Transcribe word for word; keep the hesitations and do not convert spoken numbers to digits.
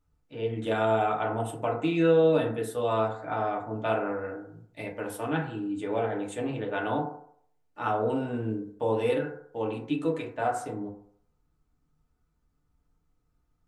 Él ya armó su partido, empezó a, a juntar eh, personas y llegó a las elecciones y le ganó a un poder político que está hace mu-